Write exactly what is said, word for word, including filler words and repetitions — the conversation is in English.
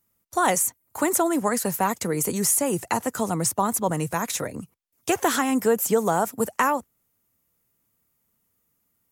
Plus, Quince only works with factories that use safe, ethical, and responsible manufacturing. Get the high-end goods you'll love without